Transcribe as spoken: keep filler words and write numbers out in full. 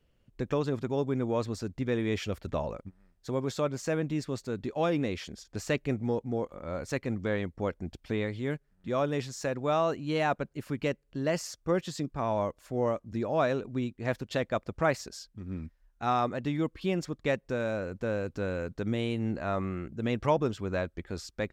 the closing of the gold window was was a devaluation of the dollar. So what we saw in the seventies was the, the oil nations, the second more, more uh, second very important player here. The oil nations said, well, yeah, but if we get less purchasing power for the oil, we have to check up the prices. Mm-hmm. Um, and the Europeans would get the the the, the main um, the main problems with that, because back